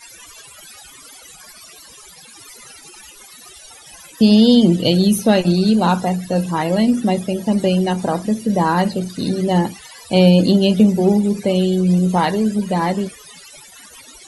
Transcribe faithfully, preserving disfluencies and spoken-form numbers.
Sim, é isso aí, lá perto das Highlands, mas tem também na própria cidade, aqui na, é, em Edimburgo, tem vários lugares